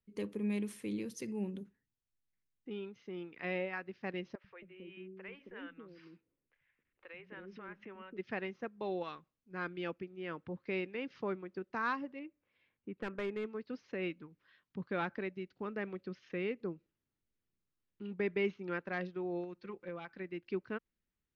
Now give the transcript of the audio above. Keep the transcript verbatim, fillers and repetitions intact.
ter o primeiro filho e o segundo. Sim, sim. É, a diferença foi de três anos. Três anos foi assim, uma diferença boa, na minha opinião, porque nem foi muito tarde e também nem muito cedo. Porque eu acredito que quando é muito cedo, um bebezinho atrás do outro, eu acredito que o